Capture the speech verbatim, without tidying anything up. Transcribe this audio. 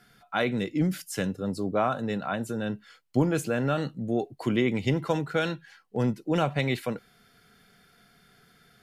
eigene Impfzentren sogar in den einzelnen Bundesländern, wo Kollegen hinkommen können und unabhängig von